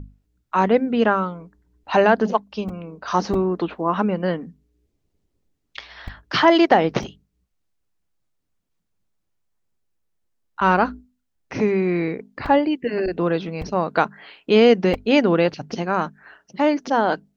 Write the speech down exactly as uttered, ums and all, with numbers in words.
알앤비랑 발라드 섞인 가수도 좋아하면은 칼리드 알지? 알아? 그 칼리드 노래 중에서 그러니까 얘, 뇌- 얘 노래 자체가 살짝